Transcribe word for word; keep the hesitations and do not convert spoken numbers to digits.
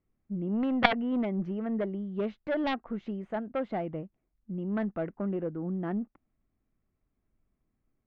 ನಿಮ್ಮಿಂದಾಗಿ ನನ್ ಜೀವನದಲ್ಲಿ ಎಷ್ಟೆಲ್ಲ ಖುಷಿ ಸಂತೋಷ ಇದೆ. ನಿಮ್ಮನ್ ಪಡ್ಕೊಂಡಿರೋದು ನನ್